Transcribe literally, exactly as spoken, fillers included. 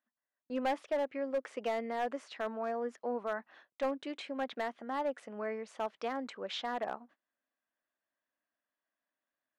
You must get up your looks again now this turmoil is over. Don't do too much mathematics and wear yourself down to a shadow.